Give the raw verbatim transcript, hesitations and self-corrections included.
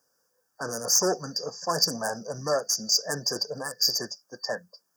and an assortment of fighting men and merchants entered and exited the tent.